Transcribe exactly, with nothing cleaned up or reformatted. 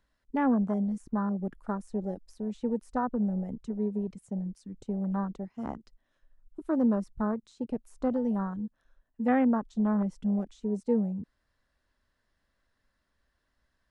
Now and then a smile would cross her lips, or she would stop a moment to reread a sentence or two and nod her head. But for the most part she kept steadily on, very much in earnest in what she was doing.